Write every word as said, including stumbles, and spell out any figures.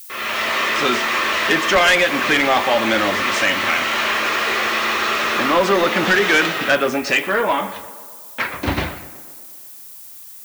So it's drying it and cleaning off all the minerals at the same time. And those are looking pretty good. That doesn't take very long.